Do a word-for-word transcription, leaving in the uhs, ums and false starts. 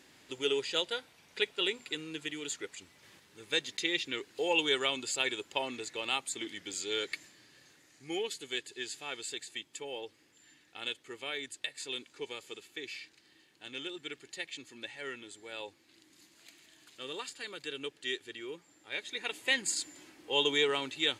the Willow Shelter, click the link in the video description. The vegetation all the way around the side of the pond has gone absolutely berserk. Most of it is five or six feet tall, and it provides excellent cover for the fish and a little bit of protection from the heron as well. Now, the last time I did an update video, I actually had a fence all the way around here.